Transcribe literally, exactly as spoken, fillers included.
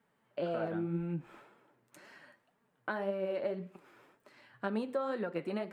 Claro. Eh, eh, el, a mí todo lo que tiene